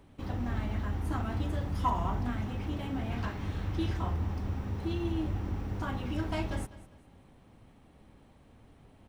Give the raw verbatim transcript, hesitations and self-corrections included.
กับนายนะคะสามารถที่จะขอนายให้พี่ได้ไหมคะพี่ขอพี่ตอนนี้พี่ก็ใกล้จะ